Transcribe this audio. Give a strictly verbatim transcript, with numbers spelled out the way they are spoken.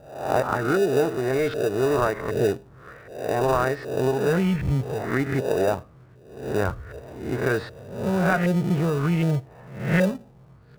I, I really want nannies that really like to analyze a little bit. Read people. Read people, yeah. Yeah. Because... Does that mean you're reading him?